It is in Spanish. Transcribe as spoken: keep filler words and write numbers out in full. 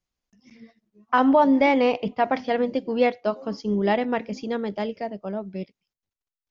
Ambos andenes están parcialmente cubiertos con singulares marquesinas metálicas de color verde.